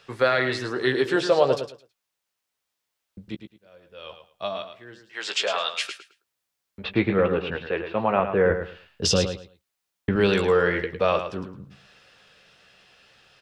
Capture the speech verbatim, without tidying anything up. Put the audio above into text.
who values the, if you're someone that's value though, uh, here's, here's a challenge. I'm speaking to our listeners today. If someone out there is like really worried about the